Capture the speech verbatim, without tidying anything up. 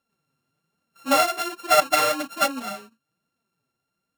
Moving to a down chimney.